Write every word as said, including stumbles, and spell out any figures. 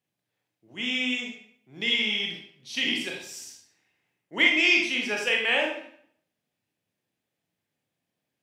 We need Jesus. We need Jesus, amen?